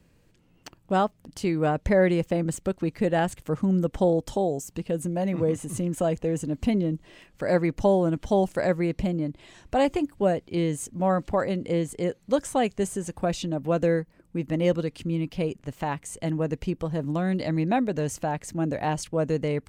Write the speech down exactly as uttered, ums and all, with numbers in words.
Well, to uh, parody a famous book, we could ask for whom the poll tolls, because in many ways it seems like there's an opinion for every poll and a poll for every opinion. But I think what is more important is it looks like this is a question of whether we've been able to communicate the facts and whether people have learned and remember those facts when they're asked whether they